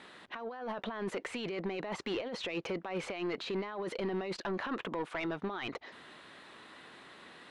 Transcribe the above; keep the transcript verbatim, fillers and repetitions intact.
How well her plan succeeded may best be illustrated by saying that she now was in a most uncomfortable frame of mind.